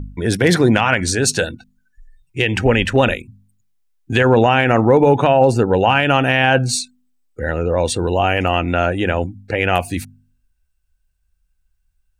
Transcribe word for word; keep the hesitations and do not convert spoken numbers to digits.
is basically non-existent in twenty twenty. They're relying on robocalls. They're relying on ads. Apparently, they're also relying on, uh, you know, paying off the